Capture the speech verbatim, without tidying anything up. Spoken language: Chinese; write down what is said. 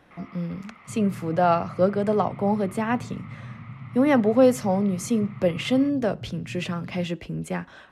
嗯，幸福的合格的老公和家庭，永远不会从女性本身的品质上开始评价，